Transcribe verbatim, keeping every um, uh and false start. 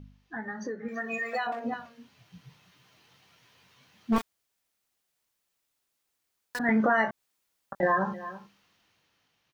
อ่านหนังสือพิมพ์วันนี้หรือยังนั้นกลายไปแล้ว